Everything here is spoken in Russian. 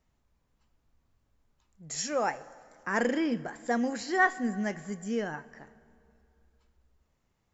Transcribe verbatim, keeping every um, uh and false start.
джой а рыба самый ужасный знак зодиака